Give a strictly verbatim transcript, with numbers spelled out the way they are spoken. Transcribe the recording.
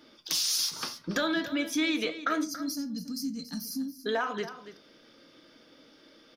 Dans notre métier, il est indispensable de posséder à fond l'art des